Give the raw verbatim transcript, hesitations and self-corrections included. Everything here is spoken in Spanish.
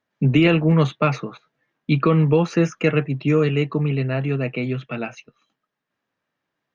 di algunos pasos, y con voces que repitió el eco milenario de aquellos palacios.